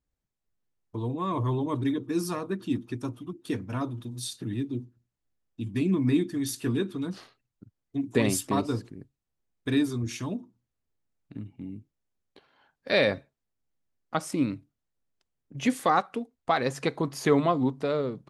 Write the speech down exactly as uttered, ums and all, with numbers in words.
Rolou uma, rolou uma briga pesada aqui, porque tá tudo quebrado, tudo destruído. E bem no meio tem um esqueleto, né? Com, com a Tem, tem esse espada esqueleto. presa no chão. Uhum. É, assim, de fato, parece que aconteceu uma luta